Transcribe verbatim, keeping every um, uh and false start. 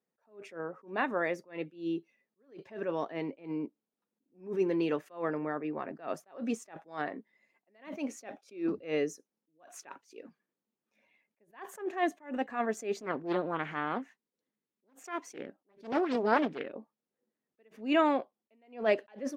coach or whomever is going to be really pivotal in in moving the needle forward and wherever you want to go. So that would be step one. And then I think step two is what stops you. Because that's sometimes part of the conversation that we don't want to have. What stops you? Like, you know what you want to do. But if we don't, and then you're like, this is